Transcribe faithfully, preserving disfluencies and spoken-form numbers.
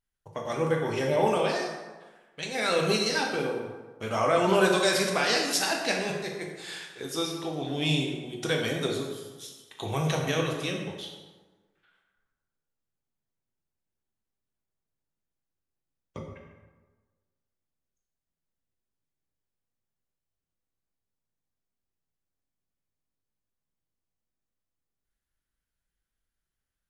Los papás lo recogían a uno, ¿ves? Vengan a dormir ya, pero, pero ahora a uno le toca decir, vayan y salgan. Eso es como muy, muy tremendo. Eso es- cómo han cambiado los tiempos.